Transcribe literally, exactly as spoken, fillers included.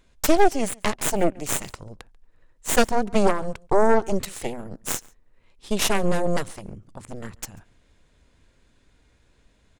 till it is absolutely settled, settled beyond all interference, he shall know nothing of the matter.